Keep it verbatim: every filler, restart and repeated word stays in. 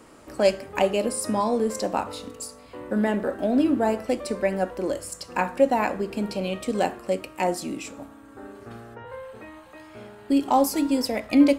Click I get a small list of options. Remember, only right-click to bring up the list. After that, we continue to left-click as usual. We also use our index